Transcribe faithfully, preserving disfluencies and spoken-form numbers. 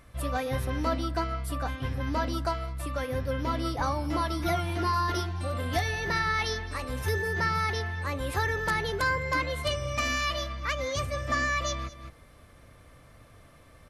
쥐가 여섯 마리가, 쥐가 일곱 마리가, 쥐가 여덟 마리, 아홉 마리, 열 마리, 모두 열 마리, 아니 스무 마리, 아니 서른 마리, 만 마리, 십 마리, 아니 여섯 마리.